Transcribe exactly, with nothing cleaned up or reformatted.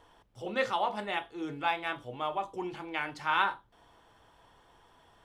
ผมได้ข่าวว่าแผนกอื่นรายงานผมมาว่าคุณทำงานช้า